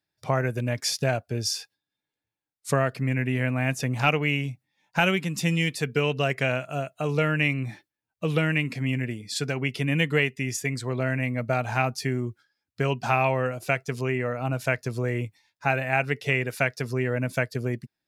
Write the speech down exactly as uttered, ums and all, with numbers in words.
part of the next step is for our community here in Lansing. How do we how do we continue to build like a, a, a learning a learning community so that we can integrate these things we're learning about how to build power effectively or ineffectively, how to advocate effectively or ineffectively?